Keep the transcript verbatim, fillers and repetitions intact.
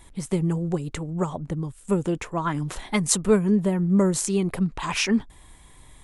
Is there no way to rob them of further triumph, and spurn their mercy and compassion?